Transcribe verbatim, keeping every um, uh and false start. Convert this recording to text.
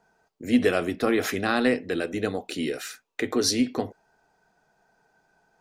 Vide la vittoria finale della Dinamo Kiev, che così con